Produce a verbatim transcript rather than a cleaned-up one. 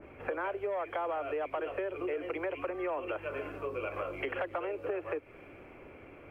Escenario, acaba de aparecer el primer premio Ondas. Exactamente se